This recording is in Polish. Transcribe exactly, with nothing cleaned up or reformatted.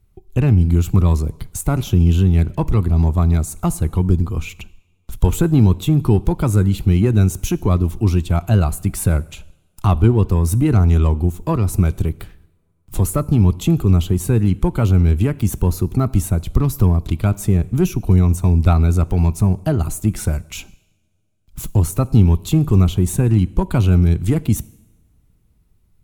Remigiusz Mrozek, starszy inżynier oprogramowania z Asseco Bydgoszcz. W poprzednim odcinku pokazaliśmy jeden z przykładów użycia Elasticsearch, a było to zbieranie logów oraz metryk. W ostatnim odcinku naszej serii pokażemy, w jaki sposób napisać prostą aplikację wyszukującą dane za pomocą Elasticsearch. W ostatnim odcinku naszej serii pokażemy, w jaki sposób